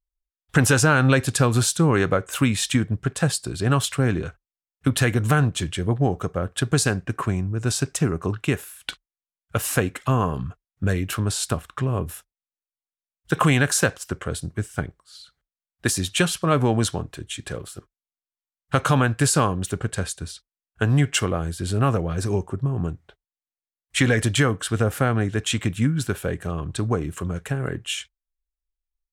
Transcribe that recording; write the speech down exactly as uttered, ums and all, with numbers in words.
Princess Anne later tells a story about three student protesters in Australia who take advantage of a walkabout to present the Queen with a satirical gift, a fake arm made from a stuffed glove. The Queen accepts the present with thanks. "This is just what I've always wanted," she tells them. Her comment disarms the protesters and neutralizes an otherwise awkward moment. She later jokes with her family that she could use the fake arm to wave from her carriage.